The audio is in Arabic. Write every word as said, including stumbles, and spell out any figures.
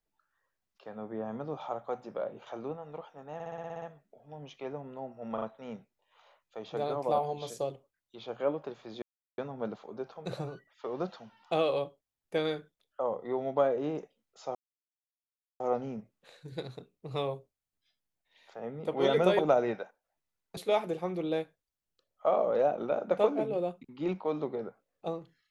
كانوا بيعملوا الحركات دي بقى، يخلونا نروح ننام وهما مش جاي لهم نوم، هما اتنين، يعني فيشجعوا بعض، طلعوا هم يش... الصالة. يشغلوا تلفزيونهم اللي في اوضتهم بقى، في اوضتهم. اه اه تمام. اه يقوموا بقى ايه، سهرانين. اه. فاهمني، طب قولي ويعملوا كل اللي طيب. عليه ده. مش لوحدي الحمد لله. اه يا لا، ده طب كل حلو الج- ده. الجيل كله كده. اه.